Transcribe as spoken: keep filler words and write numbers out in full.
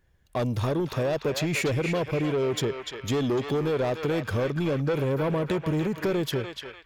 અંધારું થયા પછી શહેરમાં ફરી રહ્યો છે, જે લોકોને રાત્રે ઘરની અંદર રહેવા માટે પ્રેરિત કરે છે.